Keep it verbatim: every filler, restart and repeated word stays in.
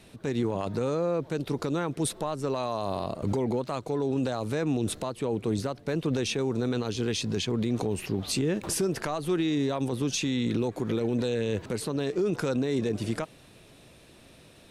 Perioadă, pentru că noi am pus pază la Golgota, acolo unde avem un spațiu autorizat pentru deșeuri nemenajere și deșeuri din construcție. Sunt cazuri, am văzut și locurile unde persoane încă neidentificate